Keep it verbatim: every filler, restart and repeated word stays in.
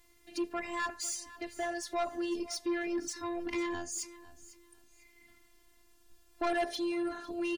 perhaps, if that is what we experience home as. What a few we